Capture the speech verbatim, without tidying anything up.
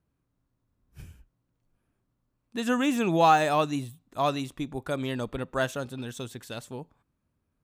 There's a reason why all these all these people come here and open up restaurants and they're so successful.